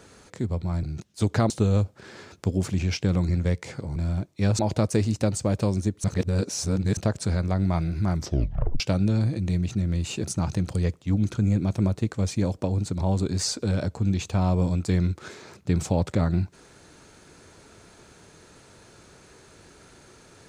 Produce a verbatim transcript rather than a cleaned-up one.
über meine so kamste berufliche Stellung hinweg. Und äh, erst auch tatsächlich dann zweitausendsiebzehn ist ein Kontakt zu Herrn Langmann, meinem Vorstande, in dem ich nämlich jetzt nach dem Projekt Jugendtrainiert Mathematik, was hier auch bei uns im Hause ist, äh, erkundigt habe und dem, dem Fortgang.